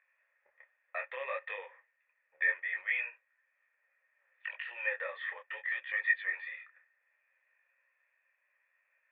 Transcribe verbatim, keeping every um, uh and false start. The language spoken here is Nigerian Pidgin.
At all at all, dem bin win two medals for Tokyo twenty twenty.